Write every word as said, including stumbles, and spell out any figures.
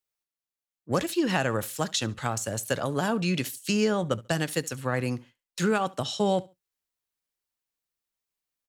What if you had a reflection process that allowed you to feel the benefits of writing throughout the whole